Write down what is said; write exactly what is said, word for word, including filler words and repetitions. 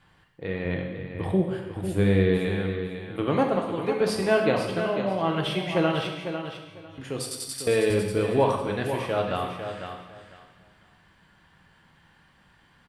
וכו', ובאמת אנחנו עובדים בסינרגיה, אנחנו שנינו אנשים של אנשים של אנשים שעושים ברוח, בנפש האדם.